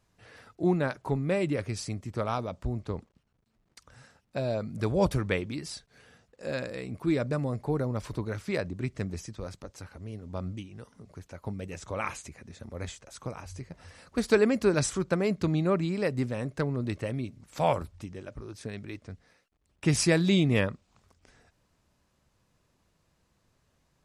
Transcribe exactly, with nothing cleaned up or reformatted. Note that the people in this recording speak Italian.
una commedia che si intitolava appunto uh, The Water Babies, uh, in cui abbiamo ancora una fotografia di Britten vestito da spazzacamino bambino, questa commedia scolastica, diciamo, recita scolastica. Questo elemento dello sfruttamento minorile diventa uno dei temi forti della produzione di Britten, che si allinea